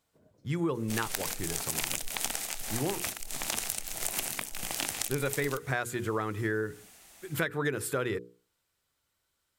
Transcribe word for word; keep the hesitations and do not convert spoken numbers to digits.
You will not walk through this alone. You won't. There's a favorite passage around here. In fact, we're going to study it.